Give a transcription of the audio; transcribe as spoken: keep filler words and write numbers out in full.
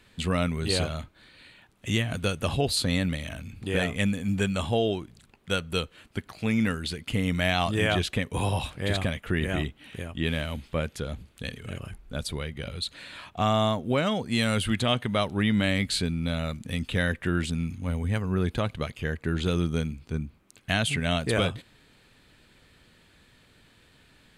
His run was, yeah, uh, yeah the the whole Sandman, yeah, they, and, and then the whole the the the cleaners that came out, yeah, and just came, oh, yeah, just kind of creepy, yeah, yeah, you know. But uh, anyway, anyway, that's the way it goes. Uh, well, you know, as we talk about remakes and uh, and characters, and well, we haven't really talked about characters other than than astronauts, yeah, but.